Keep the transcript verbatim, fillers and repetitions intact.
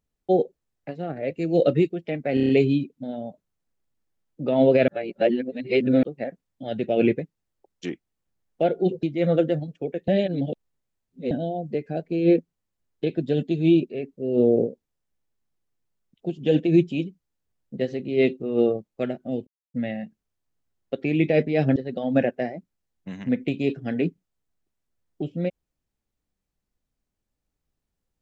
तो ऐसा है कि वो अभी कुछ टाइम पहले ही गांव वगैरह का ही था, जैसे मैं गई थी मैं तो खैर अ, दीपावली पे। जी। पर उस चीजें मतलब जब हम छोटे थे माहौल में, अ, देखा कि एक जलती हुई एक अ, कुछ जलती हुई चीज, जैसे कि एक अ, कड़ा उसमें पतीली टाइप या हांडी जैसे गांव में रहता है, हम्म। मिट्टी की एक हांडी, उसमें